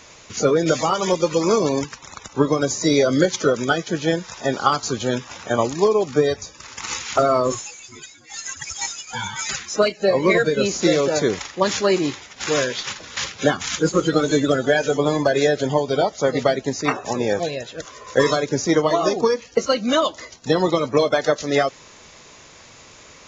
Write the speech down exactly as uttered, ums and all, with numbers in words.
So in the bottom of the balloon, we're going to see a mixture of nitrogen and oxygen and a little bit of it's like the a little bit of C O two. Lunch lady wears. Now, this is what you're going to do. You're going to grab the balloon by the edge and hold it up so everybody can see it on the edge. Oh, yeah, sure. Everybody can see the white Whoa, liquid. It's like milk. Then we're going to blow it back up from the outside.